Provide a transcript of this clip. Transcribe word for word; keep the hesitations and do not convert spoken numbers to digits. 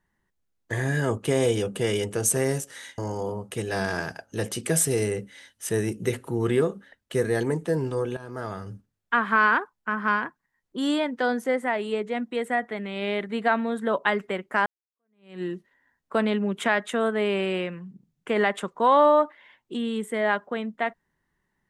Ah, ok, ok. Entonces, como que la, la chica se, se di- descubrió que realmente no la amaban. Ajá, ajá. Y entonces ahí ella empieza a tener, digámoslo, altercado con el, con el muchacho de que la chocó y se da cuenta.